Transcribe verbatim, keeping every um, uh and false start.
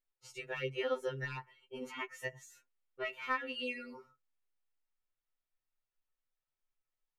stupid ideals of that in Texas. Like, how do you...